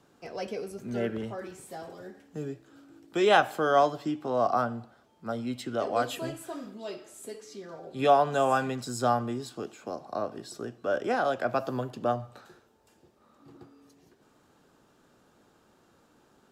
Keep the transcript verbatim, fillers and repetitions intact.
Like it was a third-party seller. Maybe. But yeah, for all the people on my YouTube that it watch me. It looks like some, like, six-year-old. You all know I'm into zombies, which, well, obviously. But yeah, like, I bought the monkey bomb.